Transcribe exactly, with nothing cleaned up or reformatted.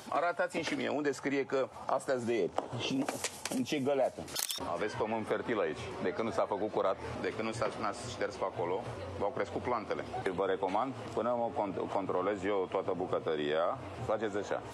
Aratați-mi și mie unde scrie că astea-s de ieri și în ce găleată. Aveți pământ fertil aici. De când nu s-a făcut curat, de când nu s-a șters pe acolo, v-au crescut plantele. Vă recomand, până mă controlez eu toată bucătăria, faceți așa.